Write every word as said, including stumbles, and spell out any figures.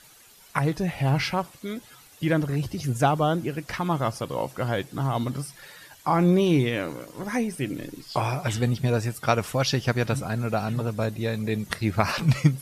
alte Herrschaften, die dann richtig sabbernd ihre Kameras da drauf gehalten haben. Und das, oh nee, weiß ich nicht. Oh, also wenn ich mir das jetzt gerade vorstelle, ich habe ja das ein oder andere bei dir in den privaten